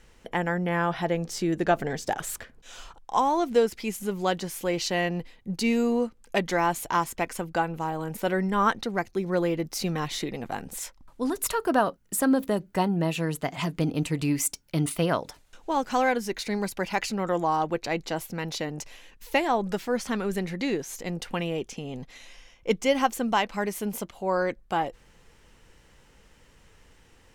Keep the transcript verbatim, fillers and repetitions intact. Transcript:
and are now heading to the governor's desk. All of those pieces of legislation do address aspects of gun violence that are not directly related to mass shooting events. Well, let's talk about some of the gun measures that have been introduced and failed. Well, Colorado's Extreme Risk Protection Order law, which I just mentioned, failed the first time it was introduced in twenty eighteen. It did have some bipartisan support, but